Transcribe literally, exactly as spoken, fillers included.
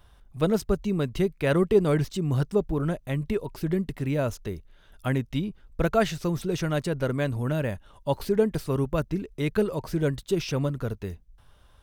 वनस्पतीमध्ये कॅरोटेनॉइड्सची महत्त्वपूर्ण अँटीऑक्सिडंट क्रिया असते आणि ती प्रकाशसंश्लेषणाच्या दरम्यान होणाऱ्या ऑक्सिडंट स्वरूपातील एकल ऑक्सिडंटचे शमन करते.